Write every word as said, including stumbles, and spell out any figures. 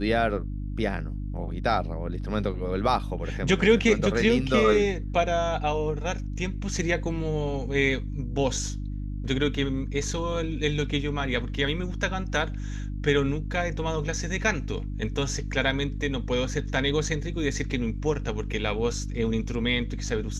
estudiar piano o guitarra o el instrumento o el bajo, por ejemplo. Yo creo que, yo creo que el... para ahorrar tiempo sería como eh, voz. Yo creo que eso es lo que yo me haría, porque a mí me gusta cantar, pero nunca he tomado clases de canto. Entonces claramente no puedo ser tan egocéntrico y decir que no importa, porque la voz es un instrumento y que saber usar.